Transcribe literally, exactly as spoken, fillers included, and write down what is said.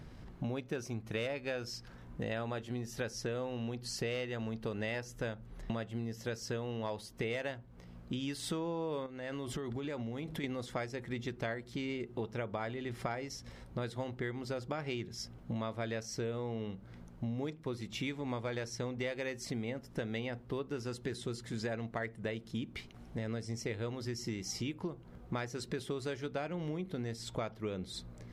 muitas entregas, é uma administração muito séria, muito honesta, uma administração austera. E isso, né, nos orgulha muito e nos faz acreditar que o trabalho ele faz nós rompermos as barreiras. Uma avaliação muito positiva, uma avaliação de agradecimento também a todas as pessoas que fizeram parte da equipe. Né? Nós encerramos esse ciclo, mas as pessoas ajudaram muito nesses quatro anos.